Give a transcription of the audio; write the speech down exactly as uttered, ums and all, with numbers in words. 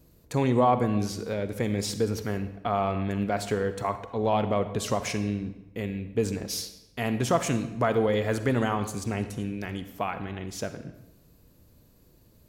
Tony Robbins, uh, the famous businessman um, and investor, talked a lot about disruption in business. And disruption, by the way, has been around since nineteen ninety-five, nineteen ninety-seven.